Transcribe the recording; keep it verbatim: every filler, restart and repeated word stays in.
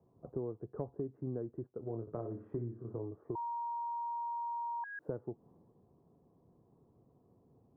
the door of the cottage, he noticed that one of Barry's shoes was on the floor. Several